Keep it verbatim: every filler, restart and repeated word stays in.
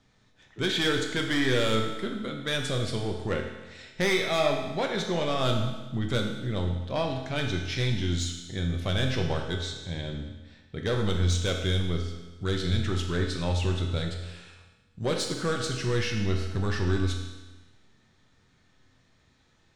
This year it could be uh, could advance on us a little quick. Hey, uh, what is going on? We've had, you know, all kinds of changes in the financial markets, and the government has stepped in with raising interest rates and all sorts of things. What's the current situation with commercial real estate?